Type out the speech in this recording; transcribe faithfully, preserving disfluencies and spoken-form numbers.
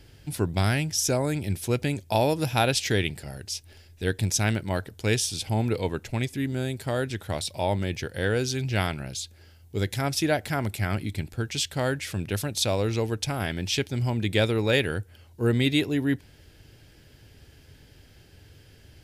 For buying, selling, and flipping all of the hottest trading cards. Their consignment marketplace is home to over twenty-three million cards across all major eras and genres. With a ComC dot com account, you can purchase cards from different sellers over time and ship them home together later or immediately re-